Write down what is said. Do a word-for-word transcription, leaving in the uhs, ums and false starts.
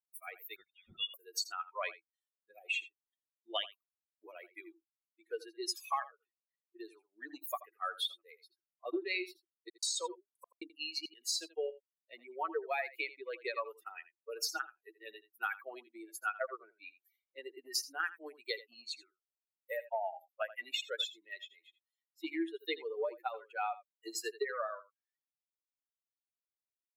if I think that it's not right, that I should like what I do, because it is hard. It is really fucking hard some days. Other days, it's so fucking easy and simple, and you wonder why it can't be like that all the time. But it's not, and it's not going to be, and it's not ever going to be. And it, it is not going to get easier at all by any stretch of the imagination. See, here's the thing with a white-collar job, is that there are